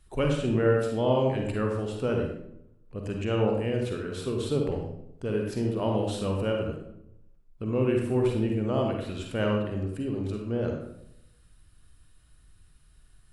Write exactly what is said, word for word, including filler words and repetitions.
The question merits long and careful study, but the general answer is so simple that it seems almost self-evident. The motive force in economics is found in the feelings of men.